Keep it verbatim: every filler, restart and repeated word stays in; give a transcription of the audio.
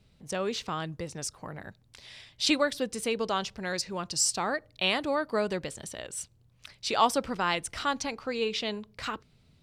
Zoe Schwan, Business Corner. She works with disabled entrepreneurs who want to start and or grow their businesses. She also provides content creation, copy,